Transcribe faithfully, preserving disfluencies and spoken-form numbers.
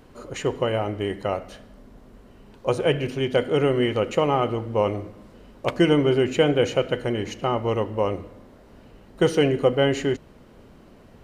a sok ajándékát, az együttlétek örömét a családokban, a különböző csendes heteken és táborokban. Köszönjük a benső